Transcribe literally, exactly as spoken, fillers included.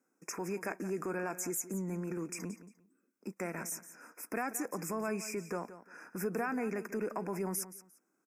człowieka i jego relacje z innymi ludźmi. I teraz w pracy odwołaj się do wybranej lektury obowiązkowej,